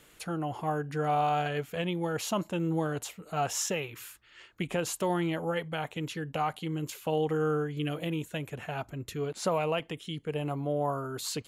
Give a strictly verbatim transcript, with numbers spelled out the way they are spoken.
external hard drive, anywhere, something where it's uh, safe, because storing it right back into your documents folder, you know, anything could happen to it. So I like to keep it in a more secure